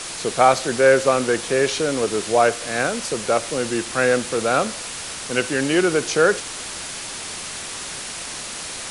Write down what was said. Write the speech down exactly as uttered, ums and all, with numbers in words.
So Pastor Dave's on vacation with his wife Ann, so definitely be praying for them. And if you're new to the church,